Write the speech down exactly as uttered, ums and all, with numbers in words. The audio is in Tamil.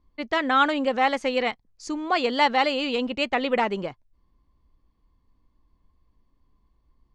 இப்படித்தான் நானும் இங்க வேலை செய்யறேன். சும்மா எல்லா வேலையையும் என்கிட்டயே தள்ளி விடாதீங்க.